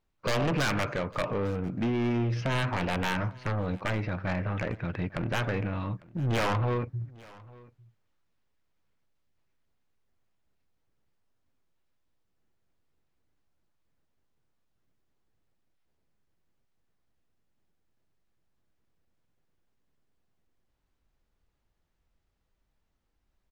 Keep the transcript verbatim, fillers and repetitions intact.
Có lúc nào mà kiểu cậu đi xa khỏi Đà Lạt không? Xong rồi quay trở về xong lại kiểu thấy cảm giác đấy nó nhiều hơn.